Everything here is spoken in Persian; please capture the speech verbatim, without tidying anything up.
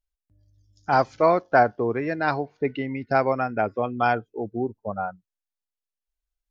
افراد در دوره نهفتگی می‌توانند از آن مرز عبور کنند.